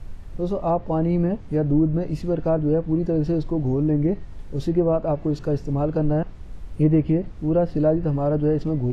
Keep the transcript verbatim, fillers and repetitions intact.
दोस्तों आप पानी में या दूध में इसी प्रकार जो है पूरी तरह से इसको घोल लेंगे। उसी के बाद आपको इसका इस्तेमाल करना है। ये देखिए पूरा शिलाजीत हमारा जो है इसमें घुल